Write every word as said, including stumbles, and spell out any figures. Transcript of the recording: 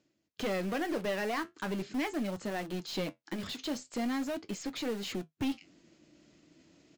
כן, בוא נדבר עליה, אבל לפני זה אני רוצה להגיד שאני חושבת שהסצנה הזאת היא סוג של איזשהו פיק